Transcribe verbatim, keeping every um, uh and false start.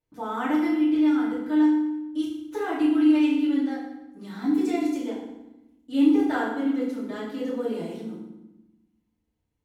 വാടക വീട്ടിലെ അടുക്കള ഇത്ര അടിപൊളിയായിരിക്കുമെന്ന് ഞാൻ വിചാരിച്ചില്ല. എന്റെ താല്പര്യം വെച്ചുണ്ടാക്കിയതുപോലെയായിരുന്നു.